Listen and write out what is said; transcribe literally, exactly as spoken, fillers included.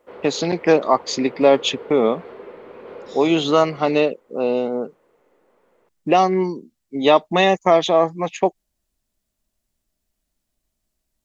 kesinlikle aksilikler çıkıyor. O yüzden hani e, plan yapmaya karşı aslında çok